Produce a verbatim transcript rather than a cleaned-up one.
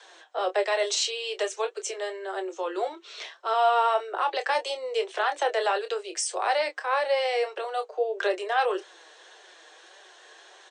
pe care îl și dezvolt puțin în, în volum, a plecat din, din Franța, de la Ludovic Soare, care împreună cu grădinarul